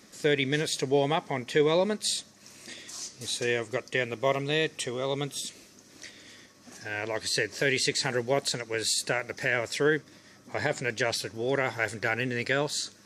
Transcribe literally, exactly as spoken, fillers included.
thirty minutes to warm up on two elements. You see I've got down the bottom there two elements. Uh, like I said, thirty-six hundred watts, and it was starting to power through. I haven't adjusted water, I haven't done anything else.